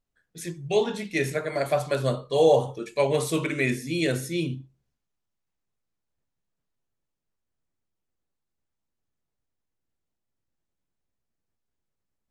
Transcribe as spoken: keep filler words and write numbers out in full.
Esse bolo de quê? Será que é mais fácil mais uma torta? Ou, tipo, alguma sobremesinha assim?